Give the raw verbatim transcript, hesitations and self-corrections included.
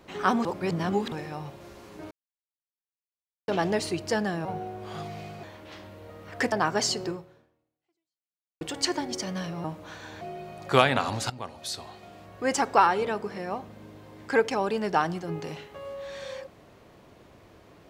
아무도 그랬나 못해요. 만날 수 있잖아요. 그딴 아가씨도 쫓아다니잖아요. 그 아이는 아무 상관없어. 왜 자꾸 아이라고 해요? 그렇게 어린애도 아니던데.